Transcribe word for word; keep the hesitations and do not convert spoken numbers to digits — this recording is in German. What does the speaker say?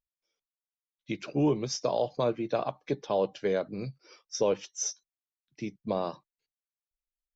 Die Truhe müsste auch mal wieder abgetaut werden, seufzt Dietmar.